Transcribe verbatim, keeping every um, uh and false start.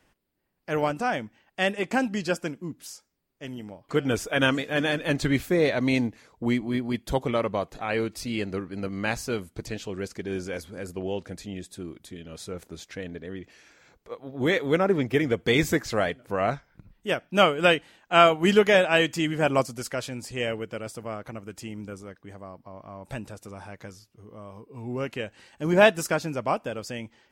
at one time. And it can't be just an oops anymore. Goodness. And I mean, and, and, and to be fair, I mean, we, we, we talk a lot about IoT and the and the massive potential risk it is as as the world continues to, to you know, surf this trend and everything. But we're, we're not even getting the basics right, bruh. Yeah, no, like, uh, we look at IoT, we've had lots of discussions here with the rest of our, kind of the team. There's like, we have our, our, our pen testers, our hackers who, uh, who work here. And we've had discussions about that of saying,